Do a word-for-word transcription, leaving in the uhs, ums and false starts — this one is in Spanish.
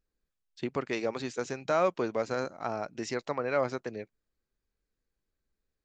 ¿sí? Porque digamos, si estás sentado, pues vas a, a- de cierta manera vas a tener